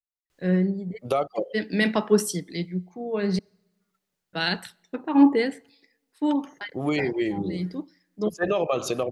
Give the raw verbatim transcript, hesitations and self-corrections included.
Heu, l'idée D'accord. c'était même pas possible et du coup, heu, j'ai battre entre parenthèses pour Oui, oui, oui. et tout, donc C'est normal, c'est normal.